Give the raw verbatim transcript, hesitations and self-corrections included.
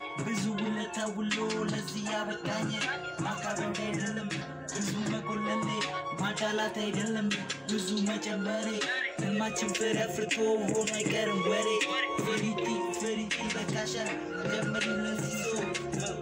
ብዙ ውለታ ውሎ ለዚህ ያበቃኝ ማካበድ አይደለም ብዙ መቆለሌ ማዳላት አይደለም ብዙ መጨመሬ ህልማችን ፍሬ አፍርቶ ሆኖ አይቀርም ወሬ ፈሪቲ ፈሪቲ በካሻ ጀምሪ ለዚህ ሰው